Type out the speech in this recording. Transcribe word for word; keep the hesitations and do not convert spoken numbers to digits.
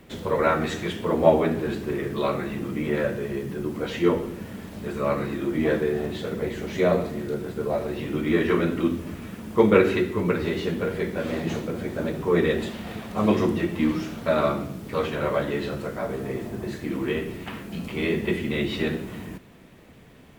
programes que es promouen des de la regidoria d'Educació, des de la regidoria de Serveis Socials i des de la regidoria de Joventut convergeixen perfectament i són perfectament coherents amb els objectius que la senyora Vallès ens acaba de descriure i que defineixen